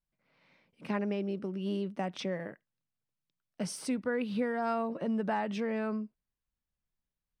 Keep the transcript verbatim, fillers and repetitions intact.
It kind of made me believe that you're a superhero in the bedroom.